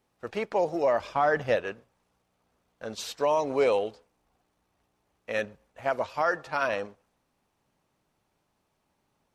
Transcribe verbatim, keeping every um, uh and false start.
For people who are hard-headed and strong-willed and have a hard time